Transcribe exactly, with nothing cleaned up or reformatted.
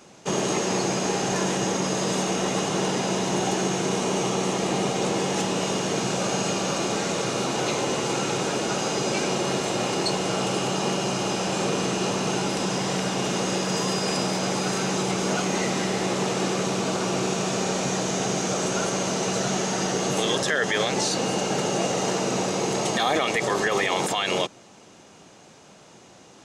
Turbulence. Now I don't think we're really on final